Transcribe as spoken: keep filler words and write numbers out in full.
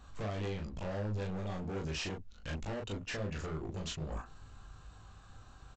Friday and Paul then went on board the ship, and Paul took charge of her once more.